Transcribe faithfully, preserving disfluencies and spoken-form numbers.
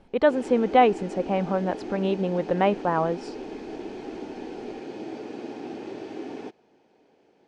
It doesn't seem a day since I came home that spring evening with the Mayflowers.